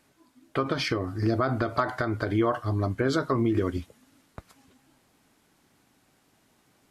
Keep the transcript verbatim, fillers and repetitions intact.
Tot això llevat de pacte anterior amb l'empresa que el millori.